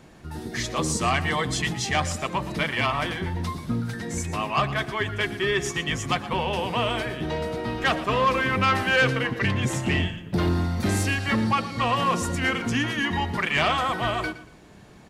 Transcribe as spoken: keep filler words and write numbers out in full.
что сами очень часто повторяем слова какой-то песни незнакомой, которую на ветры принесли, себе под нос твердим упрямо: